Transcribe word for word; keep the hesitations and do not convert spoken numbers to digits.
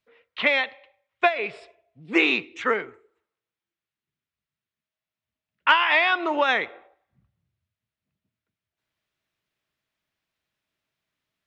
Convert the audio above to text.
can't face the truth. I am the way.